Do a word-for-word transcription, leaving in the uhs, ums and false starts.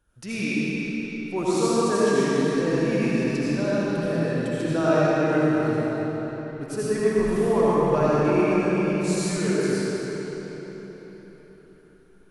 D. For some centuries, the Athenians did not intend to deny miracles, but said they were performed by the aid of evil spirits.